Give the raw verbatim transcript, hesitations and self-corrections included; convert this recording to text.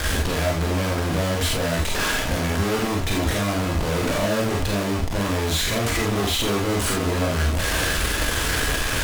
They have the metal backstack, and the griddle can contemplate all the ten points comfortable serving for the owner.